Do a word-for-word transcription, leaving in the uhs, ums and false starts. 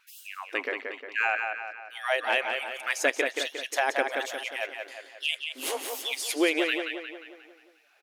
I don't think I can do that. All right, I'm, I'm, my second attack, I'm going to swing it.